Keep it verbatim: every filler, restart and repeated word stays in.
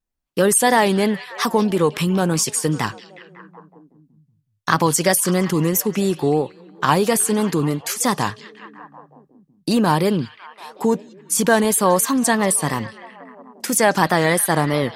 열 살 아이는 학원비로 백만 원씩 쓴다. 아버지가 쓰는 돈은 소비이고 아이가 쓰는 돈은 투자다. 이 말은 곧 집안에서 성장할 사람, 투자 받아야 할 사람을